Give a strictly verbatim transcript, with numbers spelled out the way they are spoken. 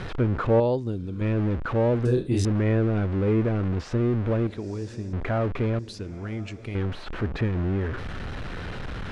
It's been called, and the man that called it is a man I've laid on the same blanket with in cow camps and ranger camps for ten years.